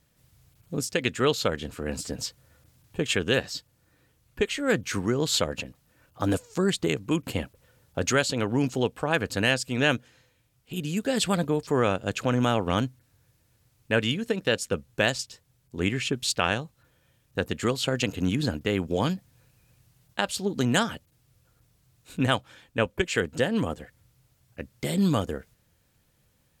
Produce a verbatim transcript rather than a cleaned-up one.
Let's take a drill sergeant, for instance. Picture this. Picture a drill sergeant on the first day of boot camp, addressing a room full of privates and asking them, hey, do you guys want to go for a, a twenty-mile run? Now, do you think that's the best leadership style that the drill sergeant can use on day one? Absolutely not. Now, now picture a den mother. A den mother.